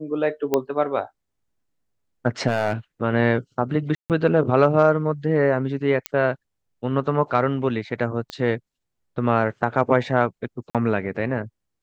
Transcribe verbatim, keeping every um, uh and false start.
গুলো একটু বলতে পারবা? আচ্ছা, মানে পাবলিক বিশ্ববিদ্যালয় ভালো হওয়ার মধ্যে আমি যদি একটা অন্যতম কারণ বলি, সেটা হচ্ছে তোমার টাকা পয়সা একটু কম লাগে, তাই না?